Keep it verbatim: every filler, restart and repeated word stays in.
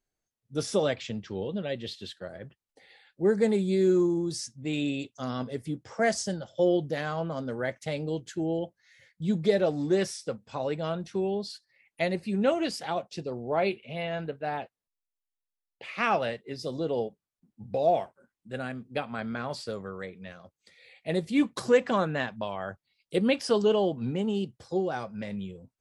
the selection tool that I just described. We're going to use the, um, if you press and hold down on the rectangle tool, you get a list of polygon tools. And if you notice out to the right hand of that palette is a little bar that I'm got my mouse over right now. And if you click on that bar, it makes a little mini pull-out menu.